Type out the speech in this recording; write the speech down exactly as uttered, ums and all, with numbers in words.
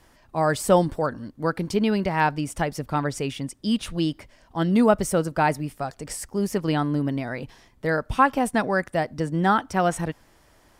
are so important. We're continuing to have these types of conversations each week on new episodes of Guys We Fucked, exclusively on Luminary. They're a podcast network that does not tell us how to